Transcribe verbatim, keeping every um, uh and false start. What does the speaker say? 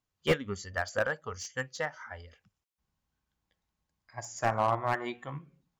Kelgusi darslarda ko'rishguncha xayr. Assalomu alaykum.